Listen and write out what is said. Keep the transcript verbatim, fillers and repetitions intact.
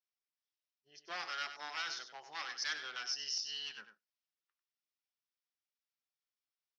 L'histoire de la province se confond avec celle de la Sicile.